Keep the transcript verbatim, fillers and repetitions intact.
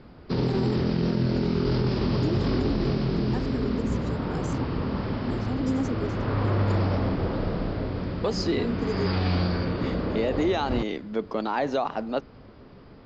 أفهم الدرس بشكل أسرع، هيخلي الناس بيستوعبوا كده. بص، بحب أعمل كده جدا. هي دي يعني بتكون عايزة واحد